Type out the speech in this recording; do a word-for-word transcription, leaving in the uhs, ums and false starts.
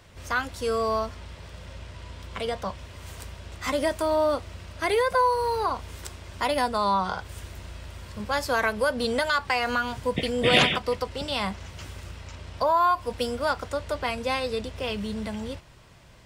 サンキュー。ありがとう。ありがとう。ありがとう。ありがとう. Sumpah suara gue bindeng apa emang kuping gue yang ketutup ini ya? Oh, kuping gue ketutup anjay, jadi kayak bindeng gitu.